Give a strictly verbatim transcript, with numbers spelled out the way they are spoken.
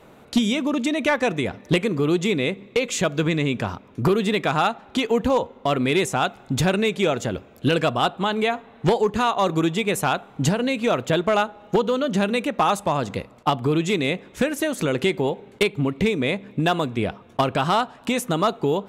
कि ये गुरुजी ने क्या कर दिया, लेकिन गुरुजी ने एक शब्द भी नहीं कहा। गुरुजी ने कहा कि उठो और मेरे साथ झरने की ओर चलो। लड़का बात मान गया, वो उठा और गुरुजी के साथ झरने की ओर चल पड़ा। वो दोनों झरने के पास पहुंच गए। अब गुरुजी ने फिर से उस लड़के को एक मुट्ठी में नमक दिया और कहा कि इस नमक को